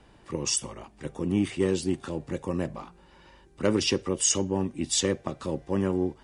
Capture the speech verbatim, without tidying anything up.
prostora. Preko njih jezdi kao preko neba. Prevrće pred sobom i cepa kao ponjavu